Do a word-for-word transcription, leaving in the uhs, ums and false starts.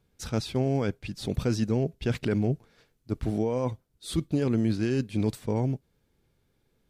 l'administration et puis de son président, Pierre Clément, de pouvoir soutenir le musée d'une autre forme.